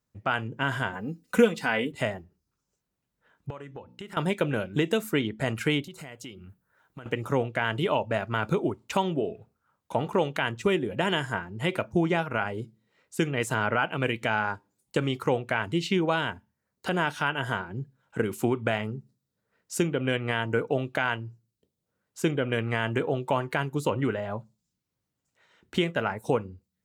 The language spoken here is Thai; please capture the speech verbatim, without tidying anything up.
ปันอาหารเครื่องใช้แทนบริบทที่ทำให้กำเนิด Litter Free Pantry ที่แท้จริงมันเป็นโครงการที่ออกแบบมาเพื่ออุดช่องโหว่ของโครงการช่วยเหลือด้านอาหารให้กับผู้ยากไร้ซึ่งในสหรัฐอเมริกาจะมีโครงการที่ชื่อว่าธนาคารอาหารหรือ Food Bank ซึ่งดำเนินงานโดยองค์การซึ่งดำเนินงานโดยองค์กรการกุศลอยู่แล้วเพียงแต่หลายคน